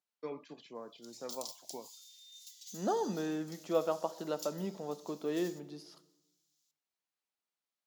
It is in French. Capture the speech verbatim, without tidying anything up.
autour, tu vois, tu veux savoir tout quoi. Non, mais vu que tu vas faire partie de la famille, qu'on va se côtoyer, je me dis,